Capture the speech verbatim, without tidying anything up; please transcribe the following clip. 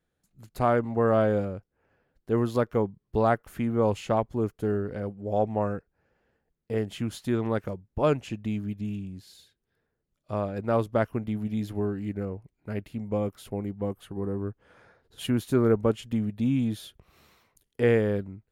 the time where I, uh, there was like a black female shoplifter at Walmart, and she was stealing like a bunch of D V Ds. Uh, and that was back when D V Ds were, you know, nineteen bucks, twenty bucks or whatever. So she was stealing a bunch of D V Ds, and